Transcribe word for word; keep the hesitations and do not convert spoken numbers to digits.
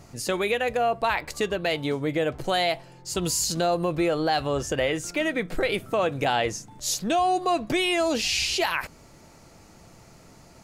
So we're gonna go back to the menu. We're gonna play some snowmobile levels today. It's gonna be pretty fun, guys. Snowmobile Shack.